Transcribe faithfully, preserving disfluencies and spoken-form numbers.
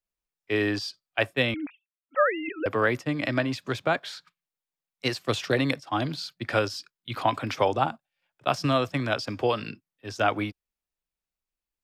is, I think, very liberating in many respects. It's frustrating at times because you can't control that. But that's another thing that's important is that we